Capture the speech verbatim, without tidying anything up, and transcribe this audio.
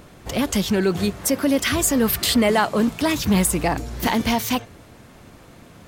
Air-Technologie zirkuliert heiße Luft schneller und gleichmäßiger. Für ein perfekt